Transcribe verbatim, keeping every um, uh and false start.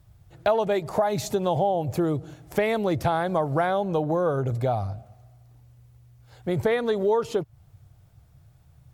Elevate Christ in the home through family time around the Word of God. I mean, family worship